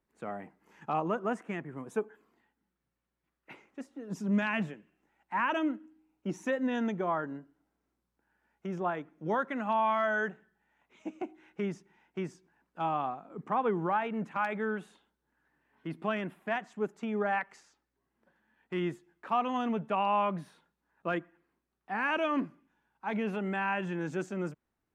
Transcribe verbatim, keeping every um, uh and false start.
Sorry. Uh, let, let's camp here for a moment. So just, just imagine. Adam, he's sitting in the garden. He's like working hard. he's he's uh, probably riding tigers. He's playing fetch with T-Rex. He's cuddling with dogs. Like, Adam, I can just imagine, is just in this